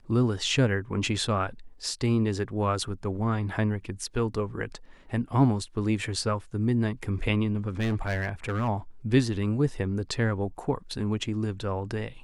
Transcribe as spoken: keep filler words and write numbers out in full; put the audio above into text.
Lilith shuddered when she saw it, stained as it was with the wine Heinrich had spilt over it, and almost believed herself the midnight companion of a vampire after all, visiting with him the terrible corpse in which he lived all day.